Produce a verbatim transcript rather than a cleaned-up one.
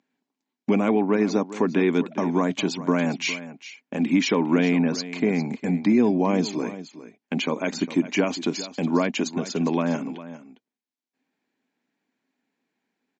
when I will raise up for David a righteous branch, and he shall reign as king and deal wisely, and shall execute justice and righteousness in the land.